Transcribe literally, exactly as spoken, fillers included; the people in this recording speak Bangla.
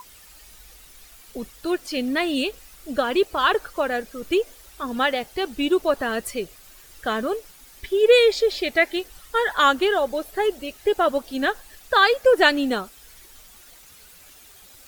উত্তর চেন্নাইয়ে গাড়ি পার্ক করার প্রতি আমার একটা বিরূপতা আছে, কারণ ফিরে এসে সেটাকে আর আগের অবস্থায় দেখতে পাবো কিনা তাই তো জানি না।